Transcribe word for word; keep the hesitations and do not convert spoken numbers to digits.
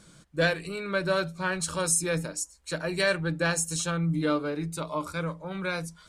در این مداد پنج خاصیت است که اگر به دستشان بیاوری تا آخر عمرت